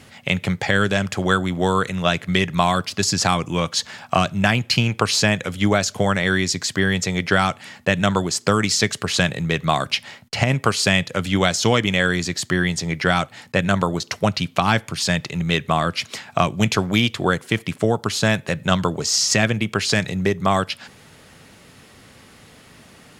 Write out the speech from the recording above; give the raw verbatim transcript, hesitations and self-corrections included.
and compare them to where we were in like mid-March, this is how it looks. Uh, nineteen percent of U S corn areas experiencing a drought. That number was thirty-six percent in mid-March. ten percent of U S soybean areas experiencing a drought. That number was twenty-five percent in mid-March. Uh, winter wheat, we're at fifty-four percent. That number was seventy percent in mid-March.